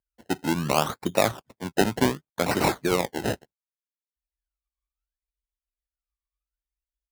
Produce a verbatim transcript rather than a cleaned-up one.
Problem nachgedacht und denke, dass es schwer ist.